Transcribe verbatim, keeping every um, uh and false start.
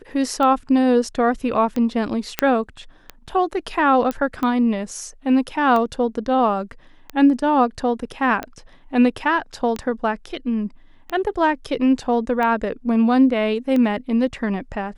whose soft nose Dorothy often gently stroked, told the cow of her kindness, and the cow told the dog, and the dog told the cat, and the cat told her black kitten, and the black kitten told the rabbit when one day they met in the turnip patch.